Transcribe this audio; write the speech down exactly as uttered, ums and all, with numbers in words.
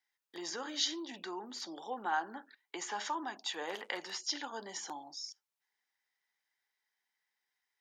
Les origines du dôme sont romanes et sa forme actuelle est de style Renaissance.